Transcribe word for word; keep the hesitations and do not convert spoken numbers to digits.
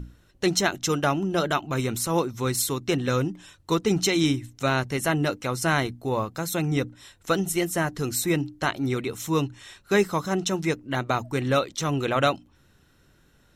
Tình trạng trốn đóng nợ đọng bảo hiểm xã hội với số tiền lớn, cố tình chây ỳ và thời gian nợ kéo dài của các doanh nghiệp vẫn diễn ra thường xuyên tại nhiều địa phương, gây khó khăn trong việc đảm bảo quyền lợi cho người lao động.